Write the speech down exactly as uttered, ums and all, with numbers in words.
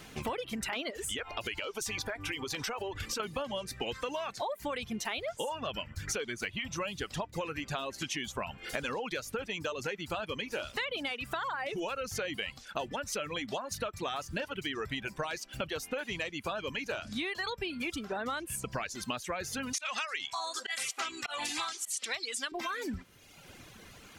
forty containers? Yep, a big overseas factory was in trouble, so Beaumont's bought the lot. All forty containers? All of them. So there's a huge range of top quality tiles to choose from, and they're all just thirteen dollars eighty-five a metre. thirteen dollars eighty-five? What a saving. A once-only, while stocks last, never-to-be-repeated price of just thirteen dollars eighty-five a metre. You little beauty, Beaumont's. The prices must rise soon, so hurry. All the best from Beaumont's, Australia's number one.